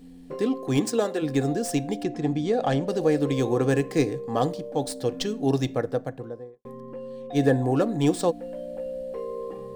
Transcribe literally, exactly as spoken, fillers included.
குயின்ஸ்லாந்தில் இருந்து சிட்னிக்கு திரும்பிய ஐம்பது வயதுடைய ஒருவருக்கு மாங்கி பாக்ஸ் தொற்று உறுதிப்படுத்தப்பட்டுள்ளது. இதன் மூலம் நியூ சவுத்